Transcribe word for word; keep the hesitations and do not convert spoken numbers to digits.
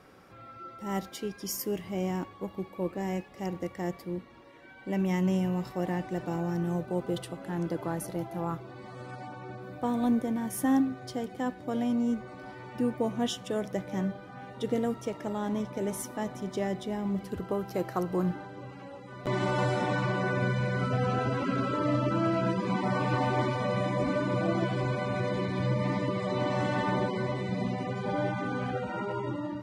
پارچێکی سوور هەیە وەکو کۆگایەک کار دەکات و لە میانەیەوە خۆراک لە باوانەوە بۆ بێچۆکان دەگوازرێتەوە. باڵندەناسان چایکا پۆلێنی دوو بۆ هەشت جۆر دەکەن، جگە لەو تێکەڵانەی کە لە سفاتی جاجیا متوربە و تێکەڵ بوون.